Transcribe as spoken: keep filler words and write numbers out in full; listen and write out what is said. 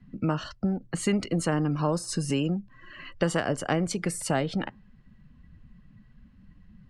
machten, sind in seinem Haus zu sehen, das er als einziges Zeichen